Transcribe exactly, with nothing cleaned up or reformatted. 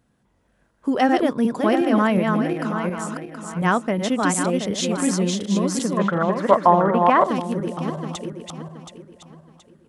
who evidently quite admired my cars, now ventured to say that she presumed most of the girls were already gathered for the autumn.